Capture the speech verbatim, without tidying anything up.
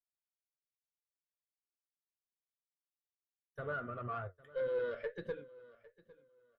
تمام، انا معاك. آه، حته ال-